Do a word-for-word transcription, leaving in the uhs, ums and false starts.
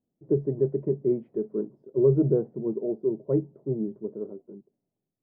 With the significant age difference, Elizabeth was also quite pleased with her husband.